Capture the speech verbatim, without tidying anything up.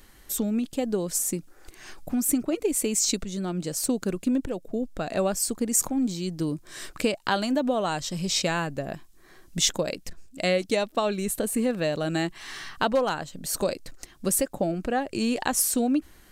assume que é doce. Com cinquenta e seis tipos de nome de açúcar, o que me preocupa é o açúcar escondido. Porque além da bolacha recheada, biscoito, é que a paulista se revela, né? A bolacha, biscoito, você compra e assume